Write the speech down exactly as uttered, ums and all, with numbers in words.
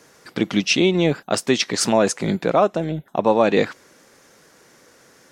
приключениях, о стычках с малайскими пиратами, об авариях